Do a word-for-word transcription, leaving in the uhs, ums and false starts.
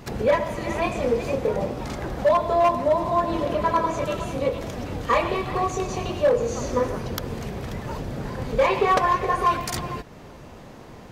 離脱する選手についても後頭両方に向けたまま射撃する背面後進射撃を実施します。左手をご覧ください。